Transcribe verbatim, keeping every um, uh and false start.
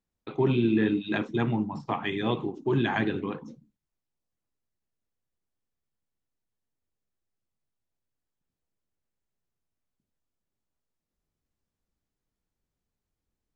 كل الافلام والمسرحيات وفي كل حاجه دلوقتي.